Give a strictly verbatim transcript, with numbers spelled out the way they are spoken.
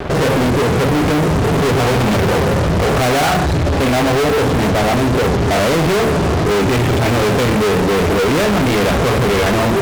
Ojalá tengamos votos en el Parlamento para ello, eh, que eso ya no depende del gobierno ni de la fuerza que ganó